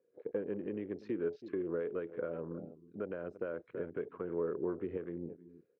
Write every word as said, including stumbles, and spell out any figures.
and, and you can see this too, right? Like um, the NASDAQ and Bitcoin were, were behaving